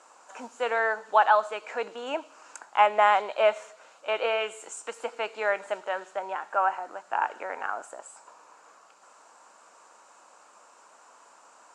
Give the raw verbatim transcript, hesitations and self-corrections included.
consider what else it could be, and then if it is specific urine symptoms, then yeah, go ahead with that urinalysis.